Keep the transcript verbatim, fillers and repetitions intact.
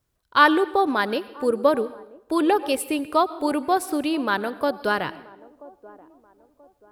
ଆଲୁପମାନେ ପୂର୍ବରୁ ପୁଲକେଶୀଙ୍କ ପୂର୍ବସୂରୀମାନଙ୍କ ଦ୍ୱାରା